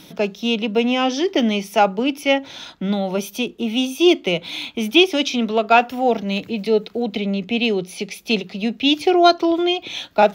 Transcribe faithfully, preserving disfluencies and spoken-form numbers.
какие-либо неожиданные события, новости и визиты. Здесь очень благотворный идет утренний период секстиль к Юпитеру от Луны,